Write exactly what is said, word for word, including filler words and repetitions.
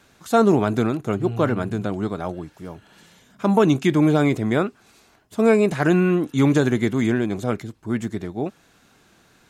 확산으로 만드는 그런 효과를 음. 만든다는 우려가 나오고 있고요. 한번 인기 동영상이 되면 성향이 다른 이용자들에게도 이런 영상을 계속 보여주게 되고